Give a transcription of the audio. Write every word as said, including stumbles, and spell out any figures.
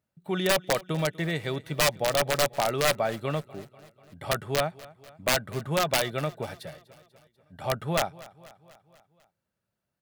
କୁଳିଆ ପଟୁମାଟିରେ ହେଉଥିବା ବଡ଼ ବଡ଼ ପାଳୁଆ ବାଇଗଣକୁ ଢଢ଼ୁଆ ବା ଢୁଢୁଆ ବାଇଗଣ କୁହାଯାଏ । ଢଢ଼ୁଆ